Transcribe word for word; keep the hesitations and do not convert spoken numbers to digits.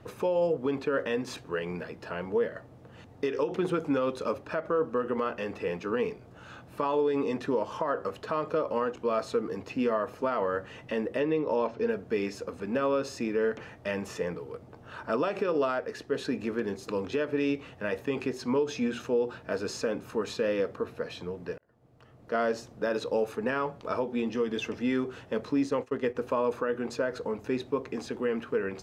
fall, winter, and spring nighttime wear. It opens with notes of pepper, bergamot, and tangerine, following into a heart of tonka, orange blossom, and T R flower, and ending off in a base of vanilla, cedar, and sandalwood. I like it a lot, especially given its longevity, and I think it's most useful as a scent for, say, a professional dinner. Guys, that is all for now. I hope you enjoyed this review, and please don't forget to follow Fragrance X on Facebook, Instagram, Twitter, and